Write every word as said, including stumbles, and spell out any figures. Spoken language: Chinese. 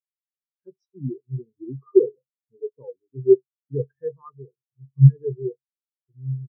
它既有那种游客的那个道路，就是比较开发过的，旁边就是什么